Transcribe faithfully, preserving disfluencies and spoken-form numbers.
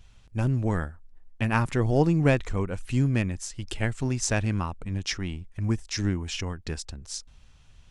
None were, and after holding Redcoat a few minutes he carefully set him up in a tree and withdrew a short distance.